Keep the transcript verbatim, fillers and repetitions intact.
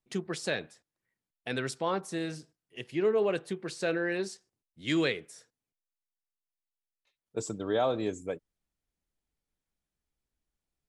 two percent. And the response is, if you don't know what a two percenter is, you ain't. Listen, the reality is that